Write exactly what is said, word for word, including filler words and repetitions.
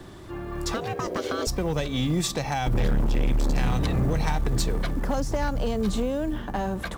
Tell me about the hospital that you used to have there in Jamestown and what happened to it. It closed down in June of